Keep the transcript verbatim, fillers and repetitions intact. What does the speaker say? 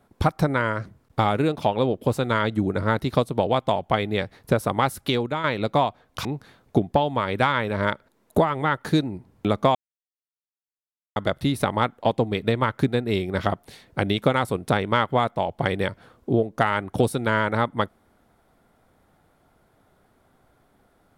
พัฒนาเรื่องของระบบโฆษณาอยู่นะฮะที่เขาจะบอกว่าต่อไปเนี่ยจะสามารถสเกลได้แล้วก็ขังกลุ่มเป้าหมายได้นะฮะกว้างมากขึ้นแล้วก็แบบที่สามารถออโตเมตได้มากขึ้นนั่นเองนะครับอันนี้ก็น่าสนใจมากว่าต่อไปเนี่ยวงการโฆษณานะครับมา